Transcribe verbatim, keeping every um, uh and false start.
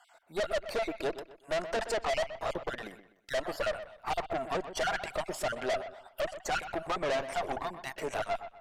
या आख्यायिकेत नंतरच्या काळात भर पडली. त्यानुसार हा कुंभ चार ठिकाणी सांडला आणि चार कुंभमेळ्यांचा उगम तेथे झाला.